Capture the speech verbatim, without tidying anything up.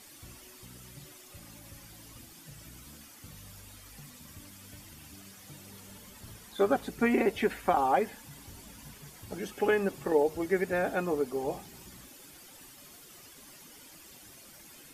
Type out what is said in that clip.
So that's a P H of five. I'm just pulling the probe, we'll give it a, another go.